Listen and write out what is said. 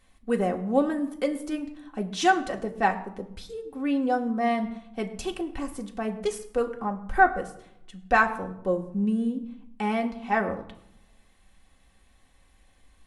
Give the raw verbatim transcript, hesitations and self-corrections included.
With a woman's instinct, I jumped at the fact that the pea-green young man had taken passage by this boat on purpose to baffle both me and Harold.